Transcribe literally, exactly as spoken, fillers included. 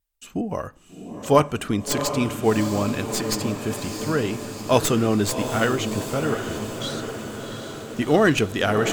War fought between sixteen forty-one and sixteen fifty-three, also known as the Irish Confederate Wars. The orange of the Irish